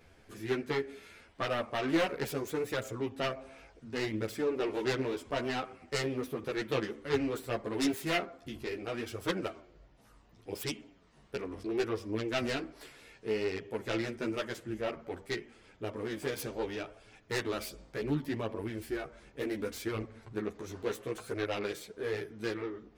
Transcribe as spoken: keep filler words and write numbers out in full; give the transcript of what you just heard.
Presidente, para paliar esa ausencia absoluta de inversión del Gobierno de España en nuestro territorio, en nuestra provincia, y que nadie se ofenda, o sí, pero los números no engañan, eh, porque alguien tendrá que explicar por qué la provincia de Segovia es la penúltima provincia en inversión de los presupuestos generales eh, del,